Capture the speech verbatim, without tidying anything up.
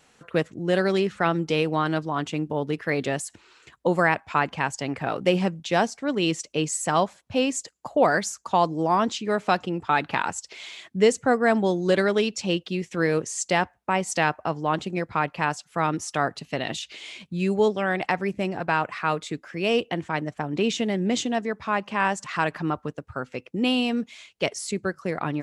with literally from day one of launching Boldly Courageous over at Podcast and Co. They have just released a self-paced course called Launch Your Fucking Podcast. This program will literally take you through step by step of launching your podcast from start to finish. You will learn everything about how to create and find the foundation and mission of your podcast, how to come up with the perfect name, get super clear on your